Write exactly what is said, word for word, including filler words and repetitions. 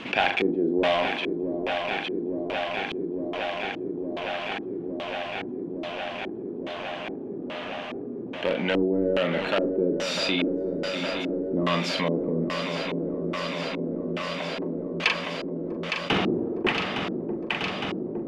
package as well. But nowhere on the carpet, seat, non-smoking.